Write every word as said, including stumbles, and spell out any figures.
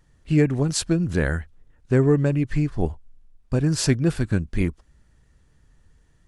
He had once been there. There were many people, but insignificant people.